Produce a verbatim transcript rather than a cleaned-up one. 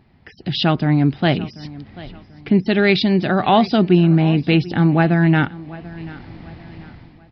sheltering in place. Considerations are also being made based on whether or not